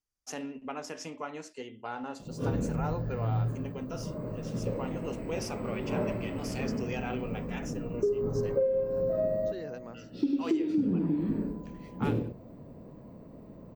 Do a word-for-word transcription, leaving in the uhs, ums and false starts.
van a ser cinco años que van a estar encerrado, pero a fin de cuentas esos cinco años los puedes aprovechar de que, no sé, estudiar algo en la cárcel o algo así, no sé. Sí, además. Oye, bueno. Ah,